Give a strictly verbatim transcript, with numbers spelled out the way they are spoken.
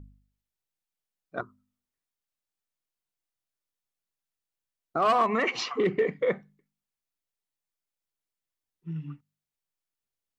اه ماشي.